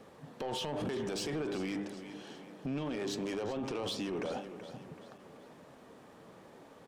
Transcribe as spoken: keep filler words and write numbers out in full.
Pel sol fet de ser gratuït, no és ni de bon tros lliure.